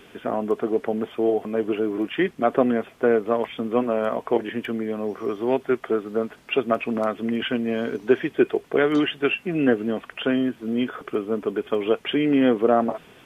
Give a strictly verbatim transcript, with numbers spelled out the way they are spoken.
a on do tego pomysłu najwyżej wróci. Natomiast te zaoszczędzone około dziesięć milionów złotych prezydent przeznaczył na zmniejszenie deficytu. Pojawiły się też inne wnioski. Część z nich prezydent obiecał, że przyjmie w ramach